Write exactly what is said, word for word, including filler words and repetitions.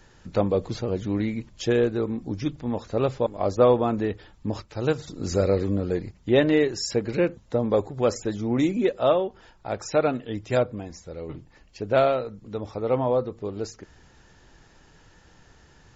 تنباکو څخه جوړیږي چې د وجود په مختلفو اعضاء باندې مختلف ضررونه لري. یعنی سیګریټ تنباکو په واسطه جوړیږي او اکثرا احتیاط منځته راوړي چې دا د مخدره موادو په لیست کې